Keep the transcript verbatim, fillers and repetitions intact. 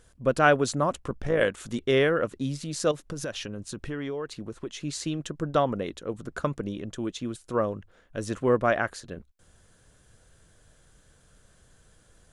But I was not prepared for the air of easy self-possession and superiority with which he seemed to predominate over the company into which he was thrown, as it were by accident.